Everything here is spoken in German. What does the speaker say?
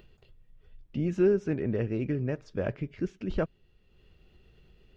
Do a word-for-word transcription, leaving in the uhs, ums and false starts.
Diese sind in der Regel Netzwerke christlicher